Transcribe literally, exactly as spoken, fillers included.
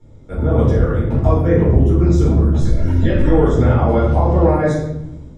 and military available to consumers. Get yours now at authorized